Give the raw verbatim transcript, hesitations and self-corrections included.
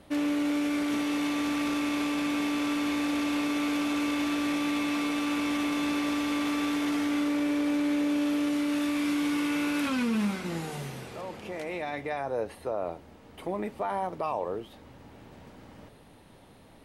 Okay, I got us uh, twenty-five dollars